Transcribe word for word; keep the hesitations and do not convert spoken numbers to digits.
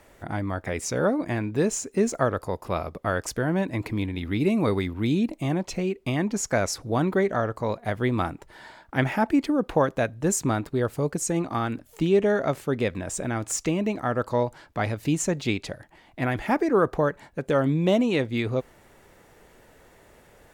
I'm Mark Isero, and this is Article Club, our experiment in community reading where we read, annotate, and discuss one great article every month. I'm happy to report that this month we are focusing on Theater of Forgiveness, an outstanding article by Hafisa Jeter. And I'm happy to report that there are many of you who have